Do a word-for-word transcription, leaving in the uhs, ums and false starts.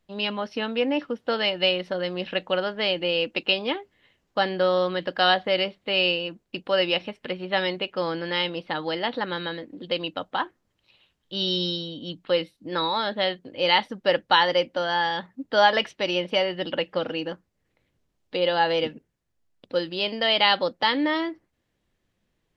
Mi emoción viene justo de, de eso, de mis recuerdos de, de pequeña, cuando me tocaba hacer este tipo de viajes precisamente con una de mis abuelas, la mamá de mi papá. Y, y pues no, o sea, era súper padre toda, toda la experiencia desde el recorrido. Pero a ver, volviendo, era botanas,